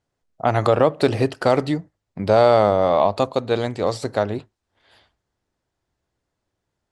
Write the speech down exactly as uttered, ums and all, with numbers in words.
انا جربت الهيت كارديو ده، اعتقد ده اللي انتي قصدك عليه.